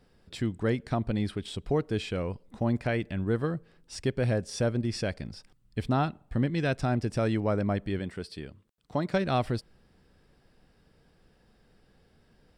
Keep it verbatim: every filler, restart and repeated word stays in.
Two great companies which support this show, CoinKite and River, skip ahead seventy seconds. If not, permit me that time to tell you why they might be of interest to you. CoinKite offers